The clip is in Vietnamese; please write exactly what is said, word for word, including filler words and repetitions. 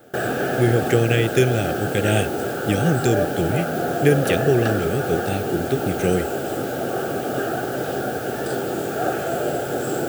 Người học trò này tên là Okada, nhỏ hơn tôi một tuổi, nên chẳng bao lâu nữa cậu ta cũng tốt nghiệp rồi.